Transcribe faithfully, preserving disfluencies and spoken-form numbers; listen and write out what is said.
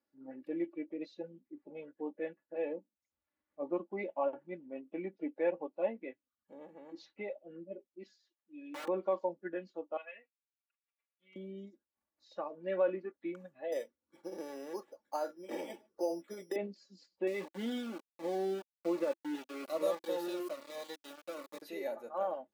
Mentally preparation इतनी important है। अगर कोई आदमी मेंटली प्रिपेयर होता है कि उसके अंदर इस लेवल का कॉन्फिडेंस होता है कि सामने वाली जो टीम है उस आदमी के कॉन्फिडेंस से ही वो हो जाती है। अब आप सामने वाली टीम का ऊपर से आ जाता है। हाँ